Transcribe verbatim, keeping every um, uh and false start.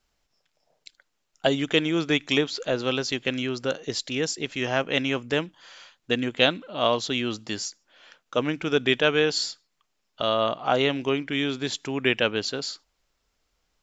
Uh, you can use the Eclipse as well as you can use the S T S. If you have any of them, then you can also use this. Coming to the database, uh, I am going to use these two databases.